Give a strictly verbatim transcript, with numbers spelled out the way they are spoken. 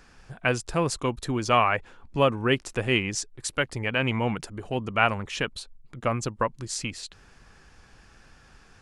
As telescoped to his eye, Blood raked the haze, expecting at any moment to behold the battling ships. The guns abruptly ceased.